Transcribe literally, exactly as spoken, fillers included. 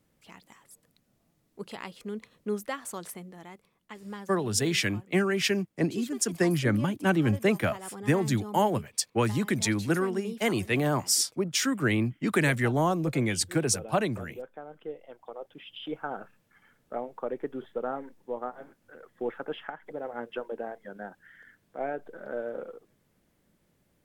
کرده است. او که اکنون نوزده سال سن دارد fertilization, aeration, and even some things you might not even think of. They'll do all of it, while you can do literally anything else. With TruGreen, you can have your lawn looking as good as a putting green. و اون کاری که دوست دارم واقعا فرصتش هست که برم انجام بدم یا نه. بعد